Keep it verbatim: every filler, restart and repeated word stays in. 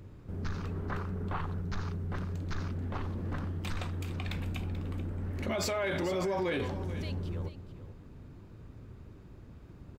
Come outside, the weather's lovely.